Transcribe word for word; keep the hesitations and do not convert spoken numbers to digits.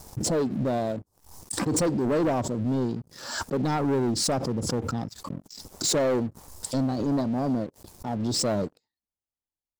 take the to take the weight off of me, but not really suffer the full consequence. So in that in that moment, I'm just like,